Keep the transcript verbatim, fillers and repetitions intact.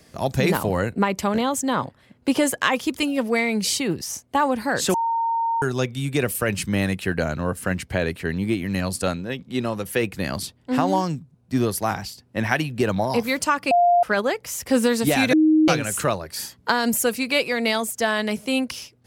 I'll pay no. for it. My toenails? No. Because I keep thinking of wearing shoes. That would hurt. So, like, you get a French manicure done or a French pedicure and you get your nails done, you know, the fake nails. Mm-hmm. How long do those last? And how do you get them off? If you're talking acrylics, because there's a yeah, few different things. Yeah, talking acrylics. Um, so if you get your nails done, I think